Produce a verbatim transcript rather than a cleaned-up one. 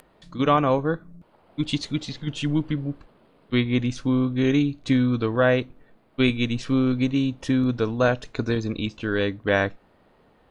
Scoot on over. Scoochie, scoochie, scoochie, whoopie, whoop. Swiggity, swoogity to the right. Swiggity, swoogity to the left, because there's an Easter egg back